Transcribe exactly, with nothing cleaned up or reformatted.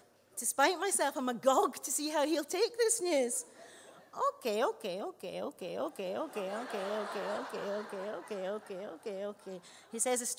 To spite myself, I'm agog to see how he'll take this news. Okay, okay, okay, okay, okay, okay, okay, okay, okay, okay, okay, okay, okay, okay. He says,